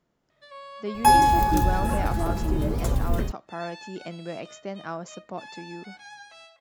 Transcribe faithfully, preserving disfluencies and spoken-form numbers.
The unit has the welfare of our students as our top priority and will extend our support to you.